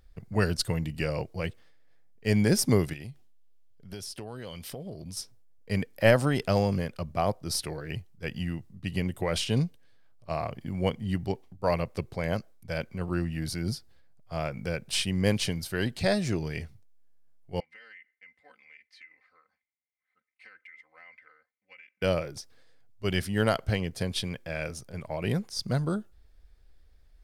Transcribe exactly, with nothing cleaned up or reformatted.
where it's going to go. Like in this movie, the story unfolds, and every element about the story that you begin to question, uh, what you b- brought up the plant that Naru uses, uh, that she mentions very casually. Well, very importantly to her, her characters around her, what it does. But if you're not paying attention as an audience member,